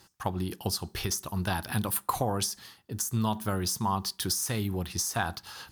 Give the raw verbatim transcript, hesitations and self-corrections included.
probably also pissed on that. And of course, it's not very smart to say what he said,